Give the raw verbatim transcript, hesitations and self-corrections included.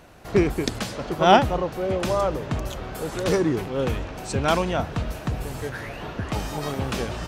Está chocando un carro feo, mano. En serio. Wey, ¿cenaron ya? ¿Con qué? ¿Cómo con qué?